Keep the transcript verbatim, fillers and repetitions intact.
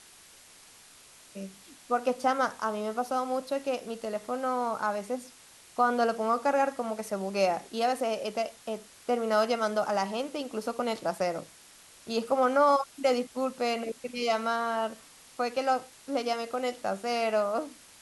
Sí. Porque, chama, a mí me ha pasado mucho que mi teléfono a veces cuando lo pongo a cargar como que se buguea y a veces he, te- he terminado llamando a la gente incluso con el trasero. Y es como, no, te disculpe, no quería llamar, fue que lo, le llamé con el trasero.